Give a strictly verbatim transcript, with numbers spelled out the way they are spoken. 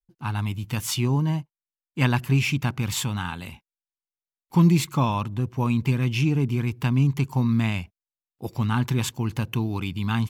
alla meditazione e alla crescita personale. Con Discord puoi interagire direttamente con me o con altri ascoltatori di Mindful